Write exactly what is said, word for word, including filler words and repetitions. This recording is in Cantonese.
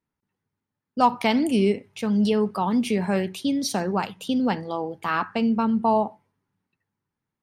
落緊雨仲要趕住去天水圍天榮路打乒乓波